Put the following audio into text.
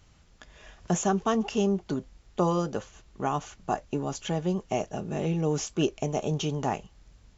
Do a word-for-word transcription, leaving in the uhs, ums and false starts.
A sampan came to tow the raft but IT was travelling at A very low speed and the engine died